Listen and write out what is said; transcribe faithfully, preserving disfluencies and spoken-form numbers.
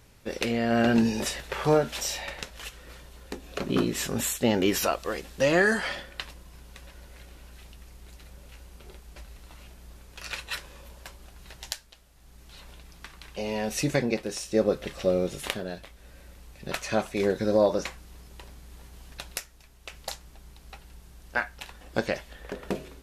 And put these and stand these up right there. And see if I can get this steel book to close. It's kind of kind of tough here because of all this. Ah, okay.